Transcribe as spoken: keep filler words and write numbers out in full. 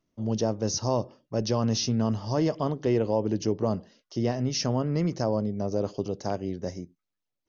مجوزها و جانشینانهای آن غیرقابل جبران که یعنی شما نمیتوانید نظر خود را تغییر دهید.